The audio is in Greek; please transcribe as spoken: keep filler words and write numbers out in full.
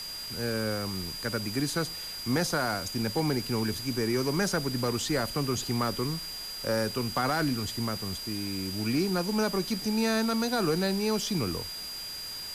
ε, κατά την κρίση σας, μέσα στην επόμενη κοινοβουλευτική περίοδο, μέσα από την παρουσία αυτών των σχημάτων, ε, των παράλληλων σχημάτων στη Βουλή, να δούμε να προκύπτει μια, ένα μεγάλο, ένα ενιαίο σύνολο.